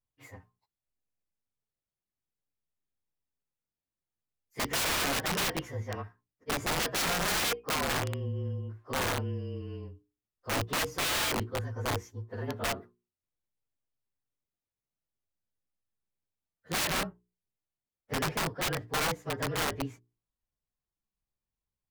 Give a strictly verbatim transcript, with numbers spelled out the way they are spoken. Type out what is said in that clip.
Quizá. Se trata, la matanza de pizza se llama. Es el tomate con, con, con queso y cosas, cosas así. Tendré que probarlo. Claro, tendrás que buscar después matarme la pizza.